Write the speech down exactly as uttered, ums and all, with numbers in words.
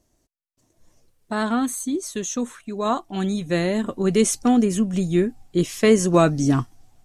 Part ainsi ce Chauffoyois en hiver aux despens des oublieux, et faisoient bien.